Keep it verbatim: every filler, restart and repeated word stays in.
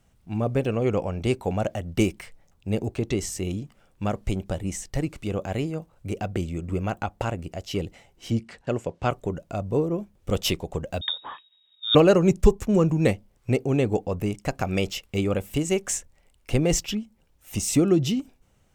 ma bende noyudo ondiko mar adek ne okete sei mar piny Paris tarik piero ariyo gi abiriyo dwe mar apar gi achiel hik eluf apar kod aboro prochiko kod abiriyo. Nolero ni thoth mwandune ne onego odhi kaka mich e yore physics, chemistry, physiology,